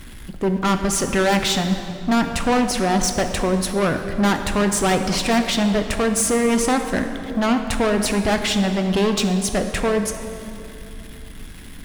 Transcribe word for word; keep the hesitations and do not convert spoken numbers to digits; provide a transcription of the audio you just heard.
the opposite direction, not towards rest but towards work, not towards light distraction but towards serious effort, not towards reduction of engagements but towards